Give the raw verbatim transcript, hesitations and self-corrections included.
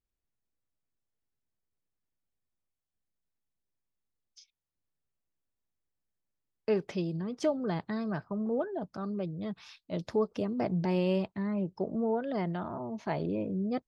Ừ thì nói chung là ai mà không muốn là con mình nha, ờ, thua kém bạn bè, ai cũng muốn là nó phải nhất